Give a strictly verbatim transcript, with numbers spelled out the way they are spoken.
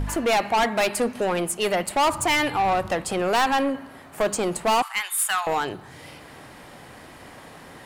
to be apart by two points, either twelve ten or thirteen eleven, fourteen twelve, and so on.